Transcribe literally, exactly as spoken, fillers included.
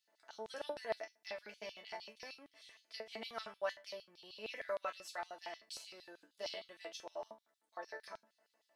a little bit of everything and anything, depending on what they need or what is relevant to the individual or their cup.